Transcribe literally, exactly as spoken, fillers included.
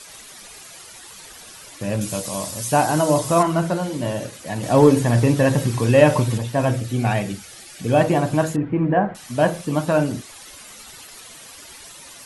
فهمتك اه. بس انا مؤخرا مثلا آه، يعني اول سنتين ثلاثه في الكليه كنت بشتغل في تيم عادي. دلوقتي انا في نفس التيم ده، بس مثلا